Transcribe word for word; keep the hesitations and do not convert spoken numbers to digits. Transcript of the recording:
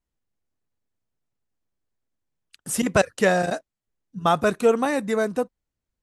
Sì, perché, ma perché ormai è diventato